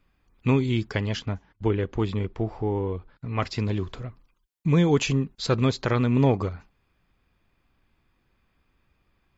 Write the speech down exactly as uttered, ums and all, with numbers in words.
Ну и, конечно, более позднюю эпоху Мартина Лютера. Мы очень, с одной стороны, много